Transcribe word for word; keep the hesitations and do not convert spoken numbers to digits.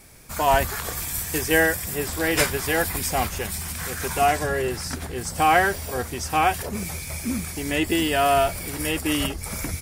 by his air, his rate of his air consumption. If the diver is is tired or if he's hot, he may be uh, he may be